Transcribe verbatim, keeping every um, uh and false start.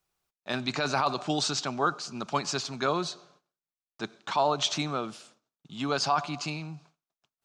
And because of how the pool system works and the point system goes, the college team of U S hockey team